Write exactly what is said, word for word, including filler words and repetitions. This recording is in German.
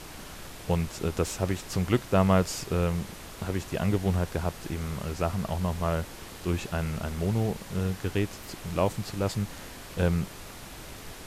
Und äh, das habe ich zum Glück damals, ähm, habe ich die Angewohnheit gehabt, eben äh, Sachen auch nochmal durch ein, ein Mono-Gerät äh, laufen zu lassen. Ähm,